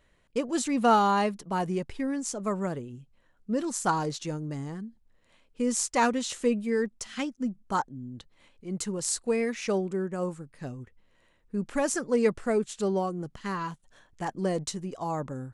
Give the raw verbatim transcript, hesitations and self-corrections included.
It was revived by the appearance of a ruddy, middle-sized young man, his stoutish figure tightly buttoned into a square-shouldered overcoat, who presently approached along the path that led to the arbor.